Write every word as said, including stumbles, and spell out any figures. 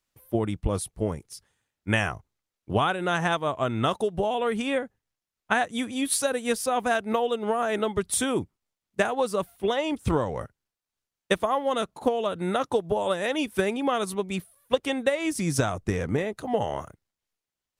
forty plus points. Now, why didn't I have a, a knuckleballer here? I, you, you said it yourself, I had Nolan Ryan, number two. That was a flamethrower. If I want to call a knuckleballer anything, you might as well be flicking daisies out there, man. Come on.